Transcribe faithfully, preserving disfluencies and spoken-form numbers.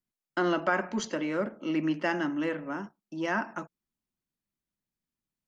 En la part posterior, limitant amb l'herba, hi ha